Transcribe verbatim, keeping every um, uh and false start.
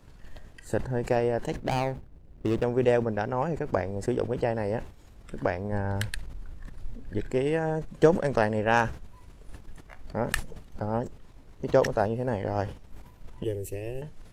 xịt hơi cay Takedown. Thì trong video mình đã nói thì các bạn sử dụng cái chai này á, các bạn uh, giật cái uh, chốt an toàn này ra. Đó, đó, cái chốt an toàn như thế này rồi. Giờ mình sẽ